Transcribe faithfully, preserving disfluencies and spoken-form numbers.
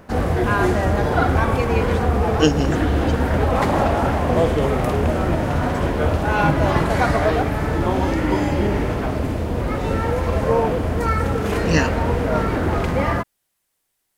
Mm-hmm. Yeah.